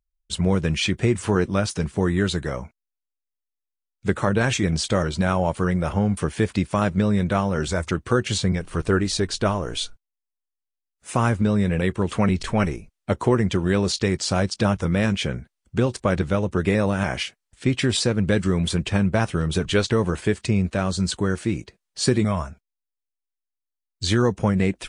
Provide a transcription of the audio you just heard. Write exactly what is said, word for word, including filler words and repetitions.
more than she paid for it less than four years ago. The Kardashian star is now offering the home for fifty-five million dollars after purchasing it for thirty-six point five million dollars in April twenty twenty, according to real estate sites. The mansion, built by developer Gail Ash, features seven bedrooms and ten bathrooms at just over fifteen thousand square feet, sitting on zero point eight three